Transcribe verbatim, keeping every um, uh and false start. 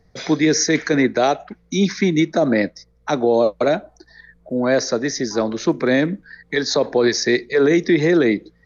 podia ser candidato infinitamente. Agora, com essa decisão do Supremo, ele só pode ser eleito e reeleito.